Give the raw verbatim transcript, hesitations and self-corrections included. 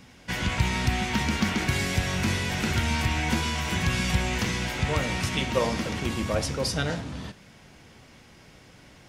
Good morning, Steve Bowen from P P Bicycle Center.